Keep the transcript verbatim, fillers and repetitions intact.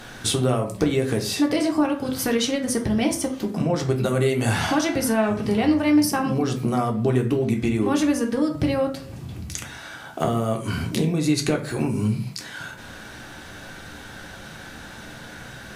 Sуда приехать. На тези хора, които са решили да се преместят тук. Может быть, на время. Може би за определено време само. Может, на более долгий период. Може би за дълъг период. А, и мы здесь как